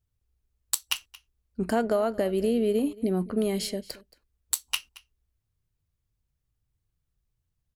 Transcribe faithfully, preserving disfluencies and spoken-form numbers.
nkaaga wa gabiri ibiri ni makumi ashatu.